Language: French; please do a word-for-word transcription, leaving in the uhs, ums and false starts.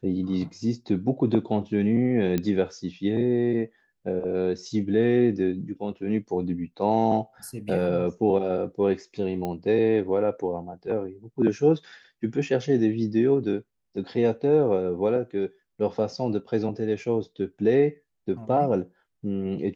Il existe beaucoup de contenus euh, diversifiés, euh, ciblés, de- du contenu pour débutants, C'est bien. euh, pour, euh, pour expérimenter, voilà, pour amateurs, il y a beaucoup de choses. Tu peux chercher des vidéos de, de créateurs, euh, voilà, que leur façon de présenter les choses te plaît, te Oui. parle, hum, et